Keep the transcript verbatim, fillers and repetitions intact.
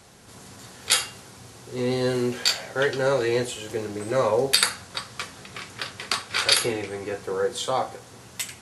And right now the answer is going to be no. I can't even get the right socket.